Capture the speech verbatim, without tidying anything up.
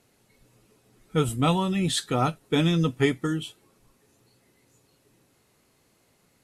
Has Melanie Scott been in the papers?